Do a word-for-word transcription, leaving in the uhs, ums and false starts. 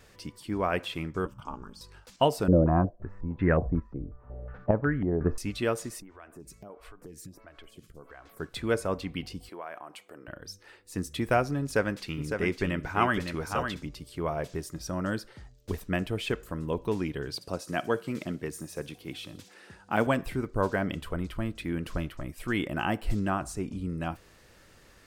T Q I Chamber of Commerce, also known as the C G L C C. Every year, the C G L C C runs its Out for Business mentorship program for two S L G B T Q I entrepreneurs. Since two thousand seventeen, they've been empowering two S L G B T Q I business owners with mentorship from local leaders, plus networking and business education. I went through the program in twenty twenty-two and twenty twenty-three, and I cannot say enough